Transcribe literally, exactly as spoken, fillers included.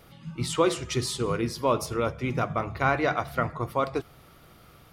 I suoi successori svolsero l'attività bancaria a Francoforte.